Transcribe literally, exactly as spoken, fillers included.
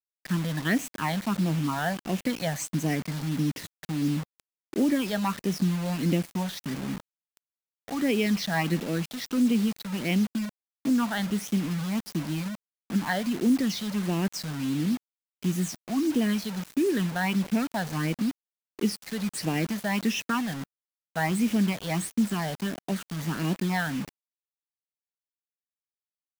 kann den Rest einfach nochmal auf der ersten Seite vom Lied tun. Oder ihr macht es nur in der Vorstellung. Oder ihr entscheidet euch, die Stunde hier zu beenden und noch ein bisschen umherzugehen und all die Unterschiede wahrzunehmen. Dieses ungleiche Gefühl in beiden Körperseiten ist für die zweite Seite spannend, weil sie von der ersten Seite auf diese Art lernt.